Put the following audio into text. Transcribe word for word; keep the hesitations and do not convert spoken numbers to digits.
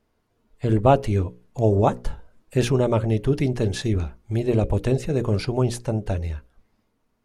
El vatio o watt es una magnitud intensiva, mide la potencia de consumo instantánea.